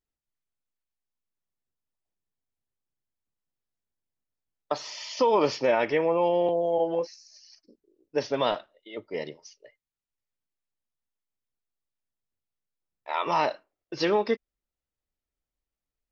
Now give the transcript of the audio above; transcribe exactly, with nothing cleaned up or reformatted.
あ、そうですね。揚げ物もすですね。まあ、よくやりますね。あ、まあ、自分も結